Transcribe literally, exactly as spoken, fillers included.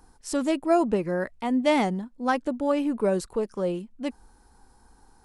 So they grow bigger, and then, like the boy who grows quickly, the